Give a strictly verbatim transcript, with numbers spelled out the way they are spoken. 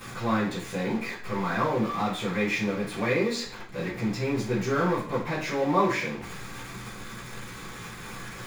inclined to think, from my own observation of its ways, that it contains the germ of perpetual motion.